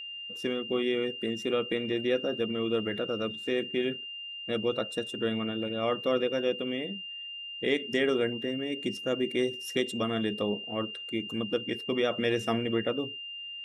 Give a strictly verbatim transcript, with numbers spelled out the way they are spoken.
तब से मेरे को ये पेंसिल और पेन दे दिया था जब मैं उधर बैठा था, तब से फिर मैं बहुत अच्छे अच्छे ड्राइंग बनाने लगा। और तो और देखा जाए तो मैं एक डेढ़ घंटे में किसका भी के स्केच बना लेता हूँ। और तो कि मतलब किसको भी आप मेरे सामने बैठा दो,